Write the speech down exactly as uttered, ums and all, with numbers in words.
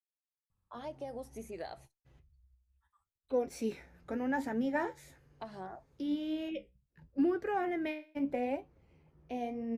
Ay, qué agusticidad. Con, sí, con unas amigas Ajá. y muy probablemente en